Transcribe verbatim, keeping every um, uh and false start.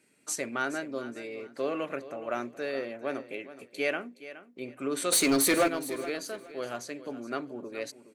semana en donde todos los restaurantes, bueno, que, que quieran, incluso si no sirvan hamburguesas, pues hacen como una hamburguesa